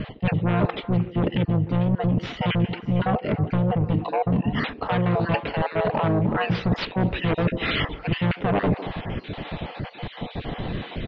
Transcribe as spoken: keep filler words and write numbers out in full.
have worked with the entertainment sector, not everyone become kind of like a um, Scorpio.